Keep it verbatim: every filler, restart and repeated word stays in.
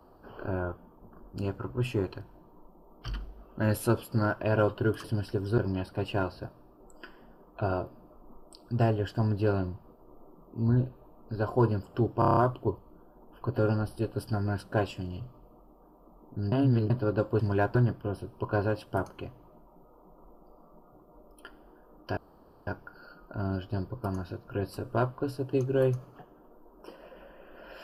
Э, я пропущу это. Э, собственно, Arrow Trux, в смысле взор, у меня скачался. Э, далее, что мы делаем? Мы заходим в ту папку, в которой у нас идет основное скачивание. Я именно этого, допустим, Леотоне просто показать в папке. Так, так э, ждем, пока у нас откроется папка с этой игрой.